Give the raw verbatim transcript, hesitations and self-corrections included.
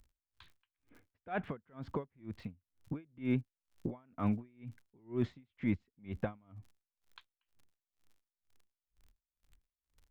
Start for Transcorp Hilton wey dey one Angwe Orosi Street, Maitama.